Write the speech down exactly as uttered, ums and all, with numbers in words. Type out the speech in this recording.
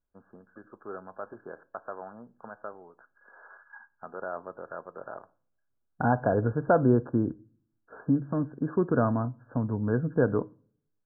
Enfim, Sucultura, uma parte Jéssica. Passava um e começava o outro. Adorava, adorava, adorava. Ah, cara, você sabia que Simpsons e Futurama são do mesmo criador?